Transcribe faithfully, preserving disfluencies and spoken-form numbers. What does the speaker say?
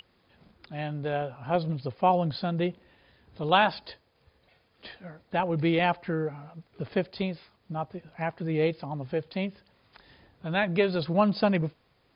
and uh, husbands the following Sunday. The last, that would be after the fifteenth, not the, after the eighth, on the fifteenth. And that gives us one Sunday